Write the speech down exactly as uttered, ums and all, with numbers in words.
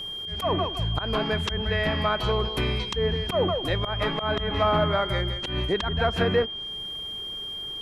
I know my friend them a told me never ever live her again. The doctor said them